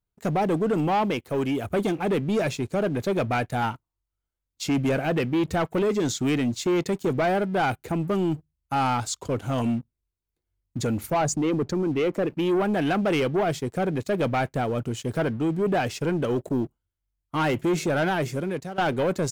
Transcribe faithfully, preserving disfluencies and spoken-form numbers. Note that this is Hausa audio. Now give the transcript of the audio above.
ka ba da gudunmawa mai kauri a fagen adabi a shekarar da ta gabata. Cibiyar adabi ta kwalejin Sweden ce take bayar da kambun a Stockholm. Jon Foss ne mutumin da ya karbi wannan lambar yabo a shekarar da ta gabata, wato shekarar dubu biyu da ashirin da uku. An haife shi ranar ashirin da tara ga watan